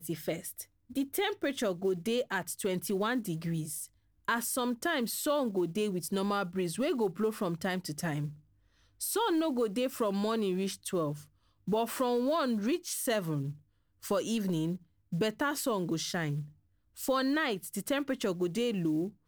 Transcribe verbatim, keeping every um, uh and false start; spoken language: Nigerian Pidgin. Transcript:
twenty-first, the temperature go dey at twenty-one degrees, as sometimes sun go dey with normal breeze wey go blow from time to time. Sun no go dey from morning reach twelve, but from one reach seven for evening, better sun go shine. For night, the temperature go dey low